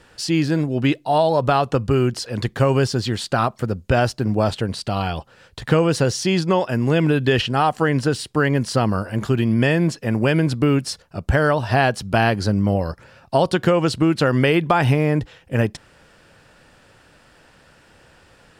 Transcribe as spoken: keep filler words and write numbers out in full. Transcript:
season will be all about the boots, and Tecovas is your stop for the best in Western style. Tecovas has seasonal and limited edition offerings this spring and summer, including men's and women's boots, apparel, hats, bags, and more. All Tecovas boots are made by hand, and a